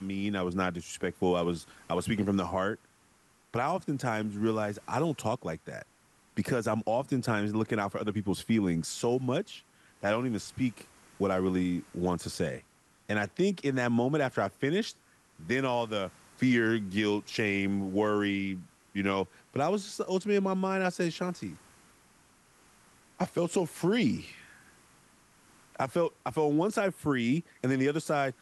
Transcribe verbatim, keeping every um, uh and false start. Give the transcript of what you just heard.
mean. I was not disrespectful. I was I was speaking from the heart. But I oftentimes realize I don't talk like that because I'm oftentimes looking out for other people's feelings so much that I don't even speak what I really want to say. And I think in that moment after I finished, then all the fear, guilt, shame, worry, you know. But I was just ultimately in my mind, I said, Shanti, I felt so free. I felt I felt on one side free, and then the other side